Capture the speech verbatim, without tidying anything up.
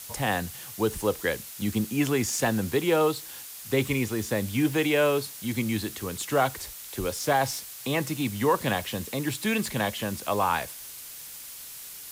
ten with Flipgrid. You can easily send them videos. They can easily send you videos. You can use it to instruct, to assess, and to keep your connections and your students' connections alive.